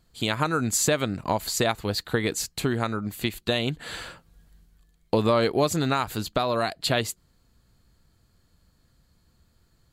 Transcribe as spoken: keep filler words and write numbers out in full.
He one hundred seven off Southwest Cricket's two hundred fifteen, although it wasn't enough as Ballarat chased